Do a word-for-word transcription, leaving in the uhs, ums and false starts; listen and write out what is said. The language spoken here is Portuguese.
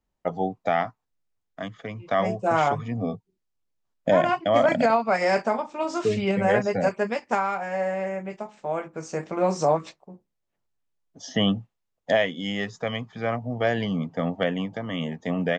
Pra voltar a enfrentar o cachorro Enfrentar. de novo. É, Caraca, é que uma, é legal, vai. É até uma foi filosofia, né? Me- engraçado. Até meta, é metafórico, assim, é filosófico. Sim. É, e eles também fizeram com o velhinho. Então, o velhinho também, ele tem um